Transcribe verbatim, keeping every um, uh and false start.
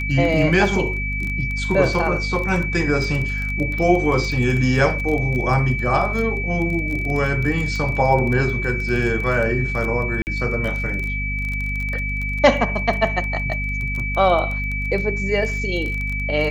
E, é, e mesmo... Desculpa, é, só para só para entender, assim, o povo, assim, ele é um povo amigável ou, ou é bem São Paulo mesmo, quer dizer, vai aí, faz logo e sai da minha frente? Ó, eu vou dizer assim, é,